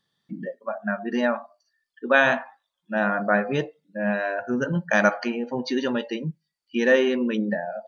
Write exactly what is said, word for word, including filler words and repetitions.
để các bạn làm video. Thứ ba là bài viết à, hướng dẫn cài đặt cái phông chữ cho máy tính. Thì ở đây mình đã